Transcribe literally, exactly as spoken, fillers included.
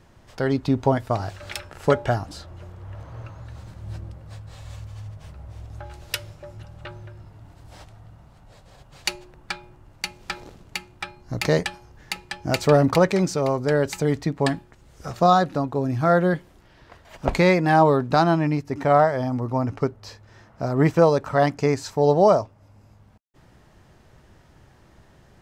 thirty-two point five foot-pounds. Okay, that's where I'm clicking, so there it's thirty-two point five, don't go any harder. Okay, now we're done underneath the car and we're going to put uh, refill the crankcase full of oil.